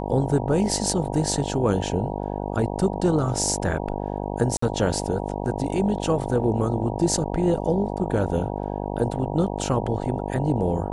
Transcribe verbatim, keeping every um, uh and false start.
On the basis of this situation, I took the last step and suggested that the image of the woman would disappear altogether and would not trouble him anymore.